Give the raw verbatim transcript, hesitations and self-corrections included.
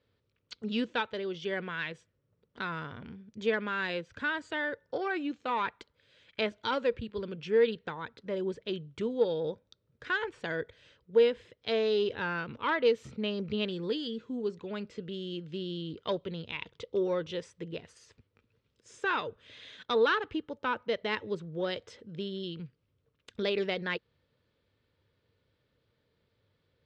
you thought that it was Jeremiah's um, Jeremiah's concert, or you thought, as other people, the majority thought, that it was a dual concert with a um, artist named Danny Lee, who was going to be the opening act or just the guest. So a lot of people thought that that was what the later that night